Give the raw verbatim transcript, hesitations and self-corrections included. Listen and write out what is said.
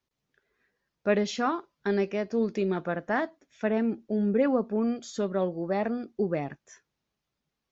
Per això, en aquest últim apartat farem un breu apunt sobre el govern obert.